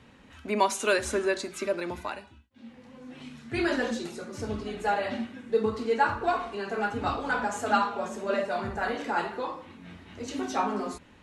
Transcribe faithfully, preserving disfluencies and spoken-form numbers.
Vi mostro adesso gli esercizi che andremo a fare. Primo esercizio, possiamo utilizzare due bottiglie d'acqua, in alternativa una cassa d'acqua se volete aumentare il carico, e ci facciamo il nostro